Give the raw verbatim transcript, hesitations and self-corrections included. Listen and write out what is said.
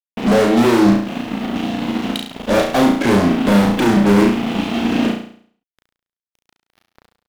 my new uh, open uh, D V D.